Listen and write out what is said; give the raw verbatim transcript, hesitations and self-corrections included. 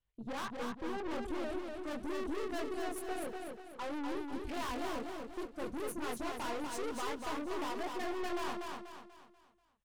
या एटीएममध्ये कधीही गर्दी असते आणि इथे आलो की कधीच माझ्या पायाची वाट पाहावी लागत नाही मला.